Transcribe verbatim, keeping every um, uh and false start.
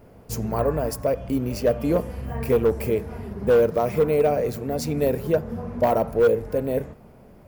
sumaron a esta iniciativa que lo que de verdad genera es una sinergia para poder tener